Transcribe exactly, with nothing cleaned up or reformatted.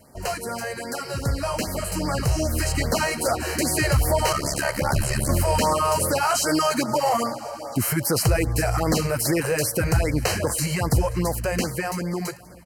Heute einen anderen Lauf, hast du mein Ruf, ich geh weiter. Ich seh nach vorn, stärker als je zuvor, aus der Asche neu geboren. Du fühlst das Leid der anderen, als wäre es dein eigen. Doch sie antworten auf deine Wärme nur mit